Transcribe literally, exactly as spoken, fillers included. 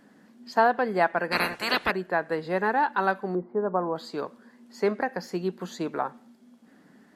S'ha de vetllar per garantir la paritat de gènere en la comissió d'avaluació, sempre que sigui possible.